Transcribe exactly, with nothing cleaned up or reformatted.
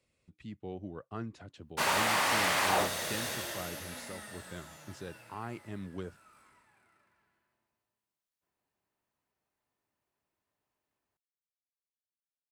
people who were untouchable, and identified himself with them and said, I am with